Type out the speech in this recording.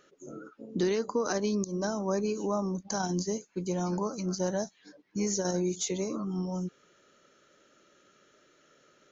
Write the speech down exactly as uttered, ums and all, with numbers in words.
dore ko ari nyina wari wamutanze kugira ngo inzara ntizabicire mu nda